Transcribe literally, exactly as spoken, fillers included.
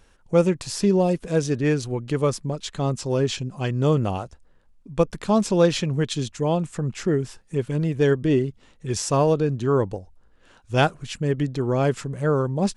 Whether to see life as it is will give us much consolation, I know not, but the consolation which is drawn from truth, if any there be, is solid and durable. That which may be derived from error must